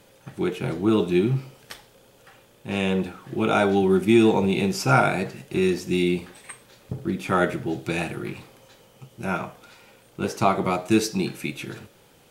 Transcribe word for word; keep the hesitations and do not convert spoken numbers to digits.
which I will do. And what I will reveal on the inside is the rechargeable battery. Now, let's talk about this neat feature.